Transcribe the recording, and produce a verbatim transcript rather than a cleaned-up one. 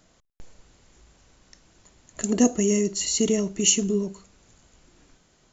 когда появится сериал пищеблок